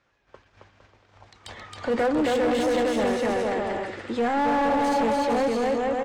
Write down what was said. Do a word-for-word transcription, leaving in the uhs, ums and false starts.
Когда вы шли, я все